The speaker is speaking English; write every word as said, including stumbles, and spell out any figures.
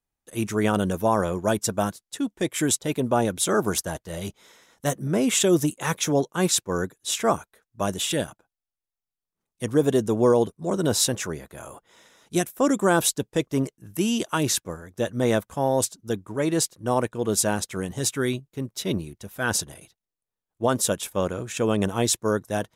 Adriana Navarro writes about two pictures taken by observers that day that may show the actual iceberg struck by the ship. It riveted the world more than a century ago, yet photographs depicting the iceberg that may have caused the greatest nautical disaster in history continue to fascinate. One such photo, showing an iceberg that